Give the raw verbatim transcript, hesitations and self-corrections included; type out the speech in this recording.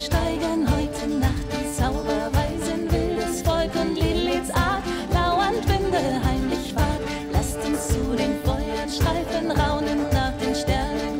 Steigen heute Nacht die Zauberweisen, wildes Volk und Liliths Art, lauernd Winde heimlich wart. Lasst uns zu den Feuerstreifen raunend nach den Sternen